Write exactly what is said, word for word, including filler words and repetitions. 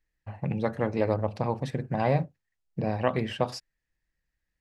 المذاكرة اللي جربتها وفشلت معايا، ده رأيي الشخصي.